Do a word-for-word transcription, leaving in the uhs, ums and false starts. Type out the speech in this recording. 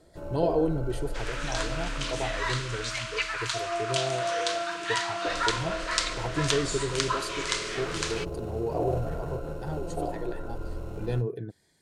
إن هو أول ما بيشوف حاجات معيّنة إحنا طبعًا قايلين له لو مثلًا لقيت حاجة شبه كده آآ روح هتاخدها، وحاطين زي كده زي باسكت فوق لغاية إن هو أول ما يقرّب منها ويشوف الحاجة اللي إحنا قُلنا له إن